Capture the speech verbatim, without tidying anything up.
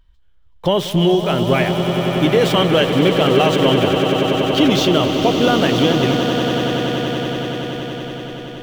Corn smoke and dryer. E dey sun dry to make am last longer. Kilishi na popular Nigerian delicacy.